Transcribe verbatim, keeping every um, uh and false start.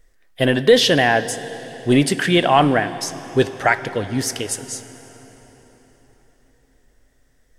And in addition adds, we need to create on-ramps with practical use cases.